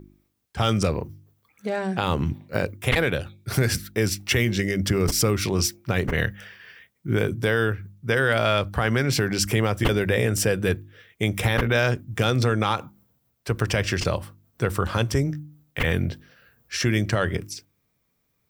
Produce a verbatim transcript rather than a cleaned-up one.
Tons of them. Yeah. Um, uh, Canada is changing into a socialist nightmare. The, their their uh, prime minister just came out the other day and said that in Canada, guns are not to protect yourself. They're for hunting and shooting targets.